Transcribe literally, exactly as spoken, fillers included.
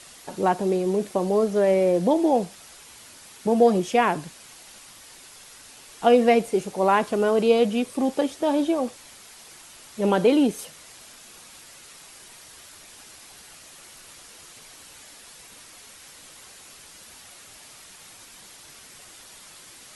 lá também é muito famoso, é bombom. Bombom recheado. Ao invés de ser chocolate, a maioria é de frutas da região. É uma delícia.